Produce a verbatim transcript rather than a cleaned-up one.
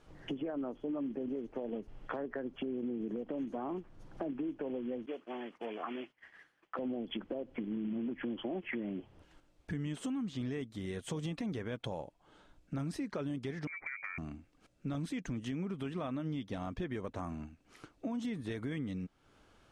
Tiana Sunam Deji Polo, Karkarichi, Leton Down, and do Tolo Yajan for Ame, Como Chipati, Muchun Sonchuan. Pimusunum Jinlegi, Sojin Tengebeto, Nancy Kalun Geri, Nancy Tunjingu Dojilanam Yigan, Pebiotang, Unji Zegunin,